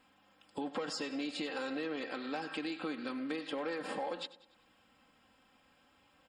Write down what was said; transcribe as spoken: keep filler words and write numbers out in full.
ऊपर से नीचे आने में अल्लाह के लिए कोई लंबे चौड़े फौज